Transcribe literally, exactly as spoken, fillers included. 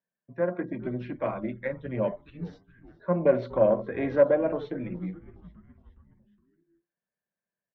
Interpreti principali Anthony Hopkins, Campbell Scott e Isabella Rossellini.